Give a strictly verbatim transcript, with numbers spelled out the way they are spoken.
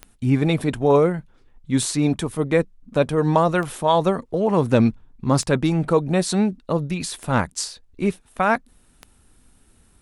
Even if it were, you seem to forget that her mother, father, all of them, must have been cognizant of these facts, if fact